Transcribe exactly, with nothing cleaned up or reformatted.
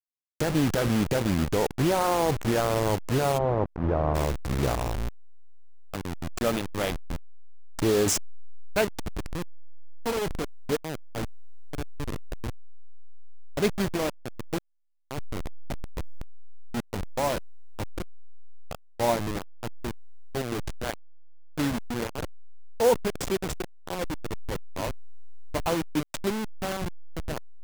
w w w dot blah blah blah blah blah. Employment rate is I think people are